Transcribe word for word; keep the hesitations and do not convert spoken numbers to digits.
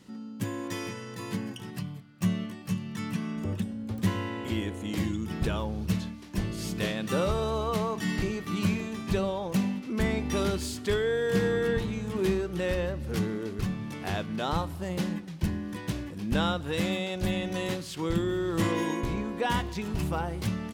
If you don't stand up, if you don't make a stir, you will never have nothing, nothing in this world. You got to fight